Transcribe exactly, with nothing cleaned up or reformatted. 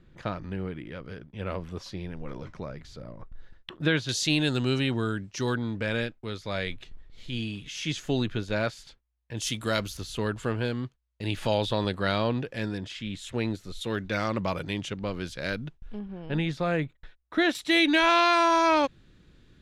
continuity of it, you know, of the scene and what it looked like. So there's a scene in the movie where Jordan Bennett was like, he, she's fully possessed and she grabs the sword from him and he falls on the ground and then she swings the sword down about an inch above his head. Mm-hmm. And he's like, Christy, no!